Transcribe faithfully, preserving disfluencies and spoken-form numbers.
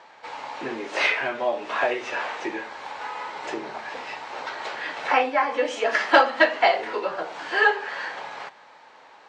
那你再来帮我们拍一下这个，这个拍一下。拍一下就行了，别拍图。